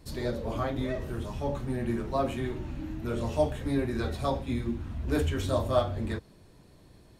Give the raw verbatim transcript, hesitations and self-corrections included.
stands behind you. There's a whole community that loves you. There's a whole community that's helped you lift yourself up and get